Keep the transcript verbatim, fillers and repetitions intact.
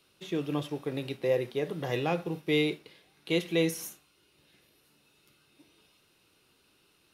योजना शुरू करने की तैयारी किया है। तो ढाई लाख रुपए कैशलेस